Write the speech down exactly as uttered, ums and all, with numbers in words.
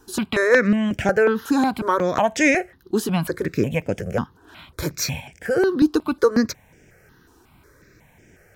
쓸 때 음, 다들 후회하지 마라. 알았지? 웃으면서 그렇게 얘기했거든요. 대체 그 밑도 끝도 없는